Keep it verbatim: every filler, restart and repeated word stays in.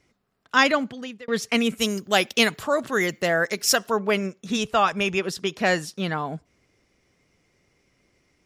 I don't believe there was anything like inappropriate there, except for when he thought maybe it was because, you know,